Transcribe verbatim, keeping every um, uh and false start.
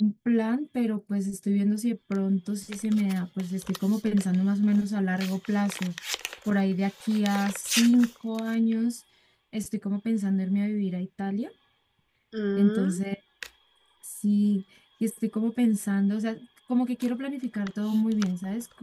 un plan, pero pues estoy viendo si de pronto sí se me da, pues estoy como pensando más o menos a largo plazo, por ahí de aquí a cinco años, estoy como pensando irme a vivir a Italia. Mm, Entonces, sí, y estoy como pensando, o sea, como que quiero planificar todo muy bien, ¿sabes?